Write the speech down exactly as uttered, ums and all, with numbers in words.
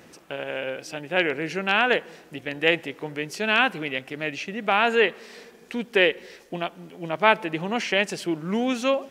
eh, sanitario regionale, dipendenti convenzionati, quindi anche medici di base, tutte una, una parte di conoscenze sull'uso